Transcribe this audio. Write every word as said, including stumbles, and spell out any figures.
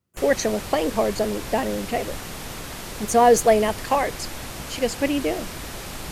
fortune with playing cards on the dining room table. And so I was laying out the cards. She goes, "What are you doing?"